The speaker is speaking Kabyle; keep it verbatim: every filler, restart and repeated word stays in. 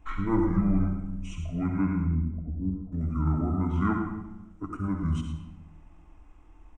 Kna yiwen seg wallen n Udir Wamaziɣ akken ad yesken.